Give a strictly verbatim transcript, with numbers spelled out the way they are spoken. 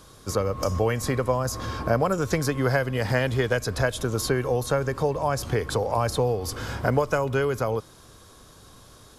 There's a, a buoyancy device, and one of the things that you have in your hand here that's attached to the suit also, they're called ice picks or ice awls, and what they'll do is they'll